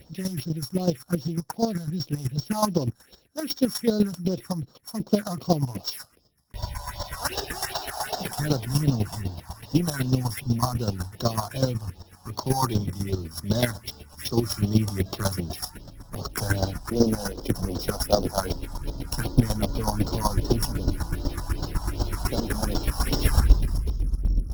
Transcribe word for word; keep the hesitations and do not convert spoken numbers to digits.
days of his life as he recorded his latest album. Let's just hear a little bit from Jose Alcomos. Iman knows modern da ever recording deals, mer social media presence. Och det är typ min känsla av det här. Jag menar att jag har en kvar i tiden.